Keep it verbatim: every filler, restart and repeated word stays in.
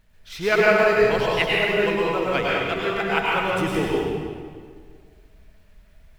Share বাজারে ধস একেবারে বন্ধ না ভাই, কারণ এটা আটকানো যেত।